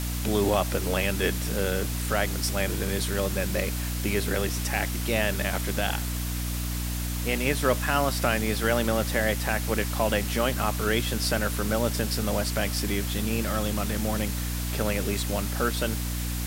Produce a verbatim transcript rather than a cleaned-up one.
blew up and landed, uh, fragments landed in Israel, and then they, the Israelis attacked again after that. In Israel-Palestine, the Israeli military attacked what it called a joint operations center for militants in the West Bank city of Jenin early Monday morning, killing at least one person.